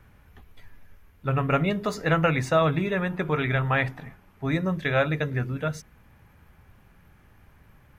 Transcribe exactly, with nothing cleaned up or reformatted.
Los nombramientos eran realizados libremente por el Gran Maestre, pudiendo entregarle candidaturas